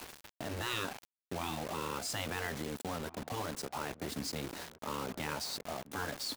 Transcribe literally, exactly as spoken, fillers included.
And that, while uh, save energy, is one of the components of high-efficiency uh, gas uh, furnace.